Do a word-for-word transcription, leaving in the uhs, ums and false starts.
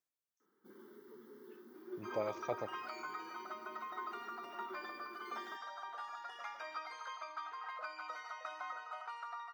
انت في خطر.